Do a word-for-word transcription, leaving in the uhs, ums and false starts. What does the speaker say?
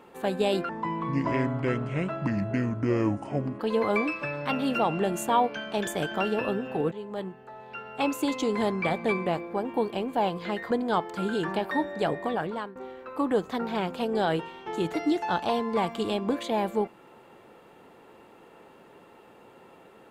và dày. Nhưng em đang hát bị đều đều không có dấu ấn. Anh hy vọng lần sau em sẽ có dấu ấn của riêng mình. em xê truyền hình đã từng đoạt quán quân Án Vàng hai không. Minh Ngọc thể hiện ca khúc Dẫu Có Lỗi Lầm. Cô được Thanh Hà khen ngợi, chị thích nhất ở em là khi em bước ra vô